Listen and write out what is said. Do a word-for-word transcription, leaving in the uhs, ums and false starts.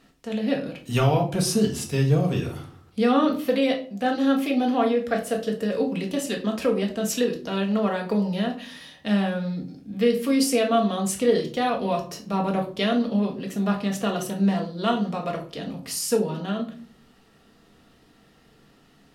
Eller hur? Ja, precis. Det gör vi ju. Ja, för det, den här filmen har ju på ett sätt lite olika slut. Man tror ju att den slutar några gånger. Um, vi får ju se mamman skrika åt Babadocken och liksom verkligen ställa sig mellan Babadocken och sonen.